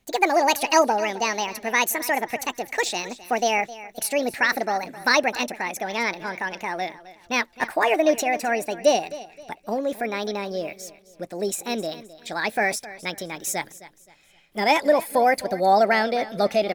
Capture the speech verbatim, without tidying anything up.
to give them a little extra elbow room down there and to provide some sort of a protective cushion for their extremely profitable and vibrant enterprise going on in Hong Kong and Kowloon. Now, acquire the new territories they did, but only for ninety-nine years, with the lease ending July first, nineteen ninety-seven. Now, that little fort with the wall around it, located